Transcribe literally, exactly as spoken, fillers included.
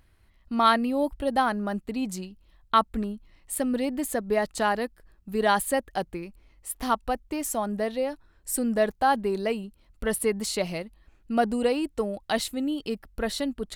ਮਾਣਯੋਗ ਪ੍ਰਧਾਨ ਮੰਤਰੀ ਜੀ ਆਪਣੀ ਸਮ੍ਰਿੱਧ ਸੱਭਿਆਚਾਰਕ ਵਿਰਾਸਤ ਅਤੇ ਸਥਾਪਤਯ ਸੌਂਦਰਯ ਸੁੰਦਰਤਾ ਦੇ ਲਈ ਪ੍ਰਸਿੱਧ ਸ਼ਹਿਰ, ਮਦੁਰਈ ਤੋਂ ਅਸ਼ਵਿਨੀ ਇੱਕ ਪ੍ਰਸ਼ਨ ਪੁੱਛਣਾ